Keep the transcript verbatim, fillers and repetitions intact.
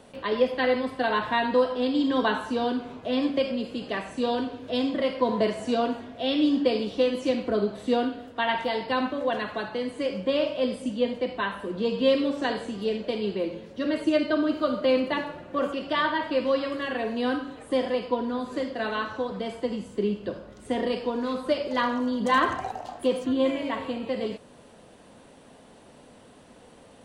Ahí estaremos trabajando en innovación, en tecnificación, en reconversión, en inteligencia en producción, para que al campo guanajuatense dé el siguiente paso, lleguemos al siguiente nivel. Yo me siento muy contenta porque cada que voy a una reunión se reconoce el trabajo de este distrito, se reconoce la unidad que tiene la gente del